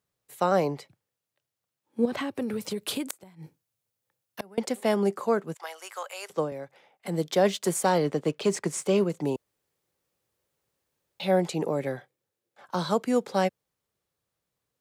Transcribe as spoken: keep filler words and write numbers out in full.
Fined. What happened with your kids then? I went to family court with my legal aid lawyer, and the judge decided that the kids could stay with me. Parenting order. I'll help you apply.